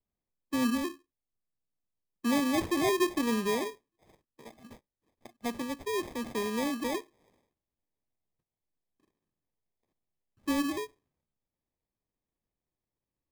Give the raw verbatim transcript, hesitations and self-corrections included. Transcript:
Hı hı. Ne, ne, neydi filmdi? Hatırlatır mısın şeyi? Neydi? Hı hı.